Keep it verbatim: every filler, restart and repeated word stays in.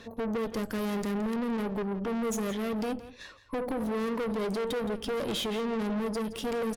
kubwa itakayoandamana na gurudumu za radi, huku viwango vya joto vikiwa ishirini na moja kila